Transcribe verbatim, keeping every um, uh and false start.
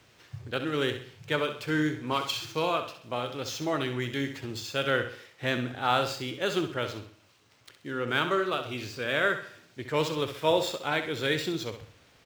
We didn't really give it too much thought, but this morning we do consider him as he is in prison. You remember that he's there because of the false accusations of